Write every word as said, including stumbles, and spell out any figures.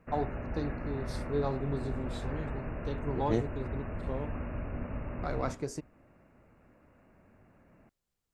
algo que tem que sofrer algumas evoluções, né? Tecnológicas, uhum. não só. Ah, eu acho que assim